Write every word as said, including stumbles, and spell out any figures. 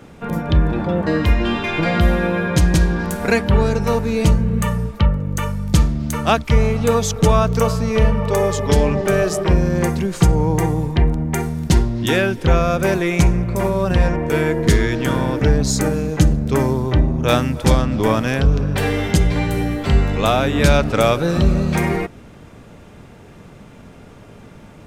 Recuerdo bien aquellos cuatrocientos golpes de Truffaut y el travelling con el pequeño desertor Antoine Duanel, playa Travel.